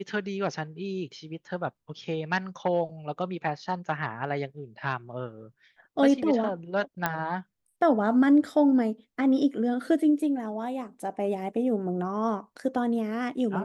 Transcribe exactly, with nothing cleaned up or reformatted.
เธอดีกว่าฉันอีกชีวิตเธอแบบโอเคมั่นคงแล้วก็มีแพชชั่นจะหาอะไรอย่างอื่นทำเออเอ้ก็ยแต่ว่าชีวิตเธอเลิศนะแต่ว่ามั่นคงไหมอันนี้อีกเรื่องคือจริงๆแล้วว่าอยากจะไปย้ายไปอยู่เมืองนอกคือตอนเนี้ยอยู่เมืออ้าวง